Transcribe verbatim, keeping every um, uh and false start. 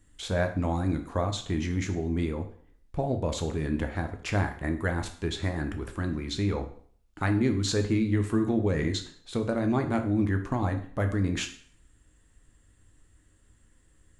Sat gnawing a crust his usual meal, Paul bustled in to have a chat and grasped his hand with friendly zeal. "I knew," said he, "your frugal ways, so that I might not wound your pride by bringing sh